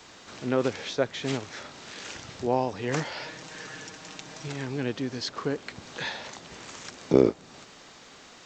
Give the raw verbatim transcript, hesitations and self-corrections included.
another section of wall here. Yeah, I'm gonna do this quick. Uh.